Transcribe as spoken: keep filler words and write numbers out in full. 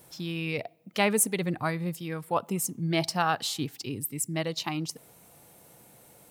You gave us a bit of an overview of what this meta shift is, this meta change.